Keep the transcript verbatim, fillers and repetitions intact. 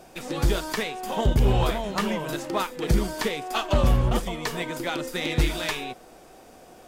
Just take, homeboy, I'm leaving the spot with new case. Uh-oh, you see these niggas gotta stay in their lane.